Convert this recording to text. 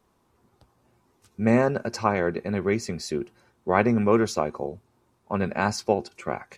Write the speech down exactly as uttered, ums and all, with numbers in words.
Man attired in a racing suit riding a motorcycle on an asphalt track.